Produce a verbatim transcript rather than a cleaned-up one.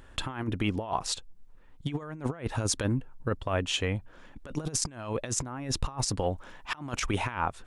time to be lost." "You are in the right, husband," replied she, "but let us know, as nigh as possible, how much we have,